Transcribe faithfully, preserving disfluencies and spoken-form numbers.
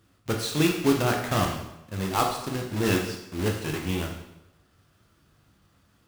But sleep would not come, and the obstinate lids lifted again.